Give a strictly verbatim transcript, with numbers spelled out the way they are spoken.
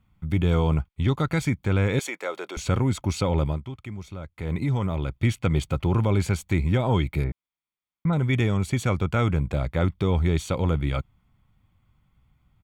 Videoon, joka käsittelee esitäytetyssä ruiskussa olevan tutkimuslääkkeen ihon alle pistämistä turvallisesti ja oikein. Tämän videon sisältö täydentää käyttöohjeissa olevia